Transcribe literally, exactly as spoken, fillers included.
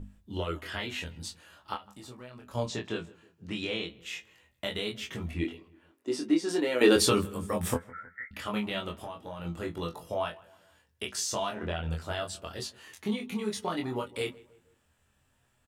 locations uh, is around the concept of the edge and edge computing. This, this is an area that's sort of coming down the pipeline and people are quite excited about in the cloud space. Can you can you explain to me what ed